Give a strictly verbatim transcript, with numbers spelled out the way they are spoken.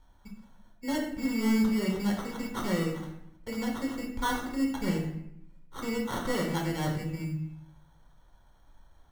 Note to enter as much as it close, as much as it possibly could. She would still have it out with him.